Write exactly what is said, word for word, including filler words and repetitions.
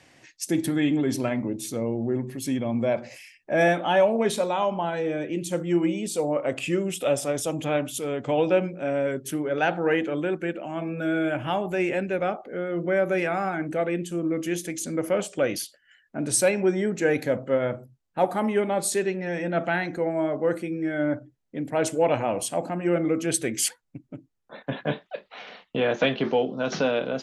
stick to the English language. So we'll proceed on that. Uh, I always allow my uh, interviewees, or accused, as I sometimes uh, call them, uh, to elaborate a little bit on uh, how they ended up uh, where they are and got into logistics in the first place. And the same with you, Jacob. Uh, how come you're not sitting uh, in a bank or working uh, in Price Waterhouse? How come you're in logistics? Yeah, thank you, Bo. That's a that's